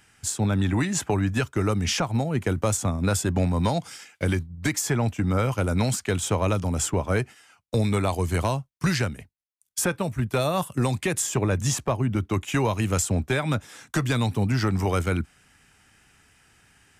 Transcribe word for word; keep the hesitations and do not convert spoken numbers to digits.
son amie Louise pour lui dire que l'homme est charmant et qu'elle passe un assez bon moment. Elle est d'excellente humeur, elle annonce qu'elle sera là dans la soirée. On ne la reverra plus jamais. Sept ans plus tard, l'enquête sur la disparue de Tokyo arrive à son terme, que bien entendu je ne vous révèle pas.